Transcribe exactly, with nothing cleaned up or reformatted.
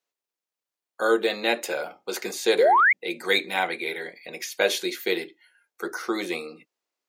Urdaneta was considered a great navigator and especially fitted for cruising